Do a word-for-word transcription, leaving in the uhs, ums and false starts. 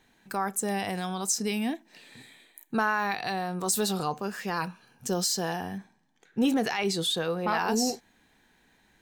karten en allemaal dat soort dingen. Maar het uh, was best wel grappig, ja. Het was uh, niet met ijs of zo, helaas. Maar hoe...